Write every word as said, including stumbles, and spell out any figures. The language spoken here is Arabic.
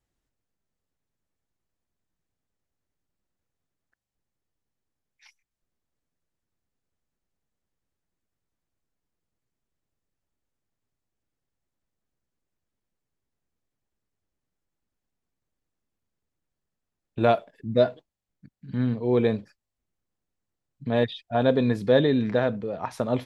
لا ده. امم قول انت. ماشي، انا بالنسبه لي الذهب احسن